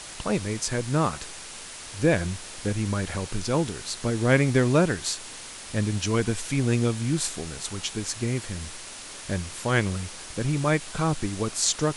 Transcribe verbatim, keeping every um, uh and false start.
playmates had not. Then, that he might help his elders by writing their letters, and enjoy the feeling of usefulness which this gave him. And finally, that he might copy what struck